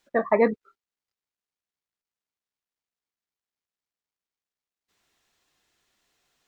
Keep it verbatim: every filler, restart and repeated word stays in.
الحاجات دي.